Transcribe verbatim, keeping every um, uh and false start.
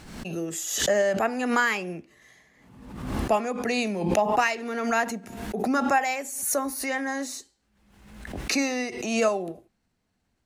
amigos, uh, para a minha mãe, para o meu primo, para o pai do meu namorado, tipo, o que me aparece são cenas que eu